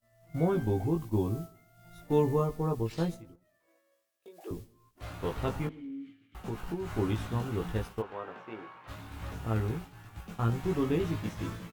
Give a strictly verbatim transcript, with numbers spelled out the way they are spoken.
মই বহুত গোল স্ক'ৰ হোৱাৰ পৰা বচাইছিলোঁ, কিন্তু তথাপিও কঠোৰ পৰিশ্ৰম যথেষ্ট হোৱা নাছিল আৰু আনটো দলেই জিকিছিল।